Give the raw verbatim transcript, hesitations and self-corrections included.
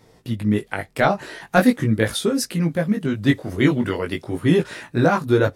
Pygmée Aka, avec une berceuse qui nous permet de découvrir ou de redécouvrir l'art de la